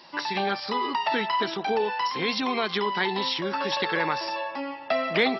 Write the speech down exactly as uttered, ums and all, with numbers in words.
薬がスーッといってそこを正常な状態に修復してくれます。元